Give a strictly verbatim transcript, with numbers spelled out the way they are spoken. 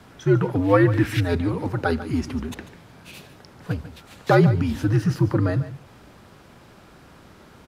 So you have to avoid this scenario of a type A student. Fine. Type B, so this is Superman.